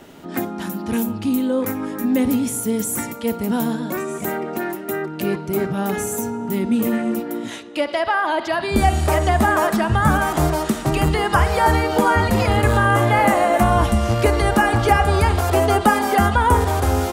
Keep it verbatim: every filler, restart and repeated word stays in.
Tan tranquilo me dices que te vas, que te vas de mí. Que te vaya bien, que te vaya mal, que te vaya de cualquier manera. Que te vaya bien, que te vaya mal.